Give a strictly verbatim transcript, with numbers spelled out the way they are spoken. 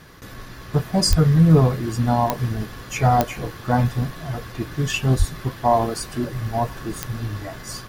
Professor Milo is now in charge of granting artificial superpowers to immortal Simians.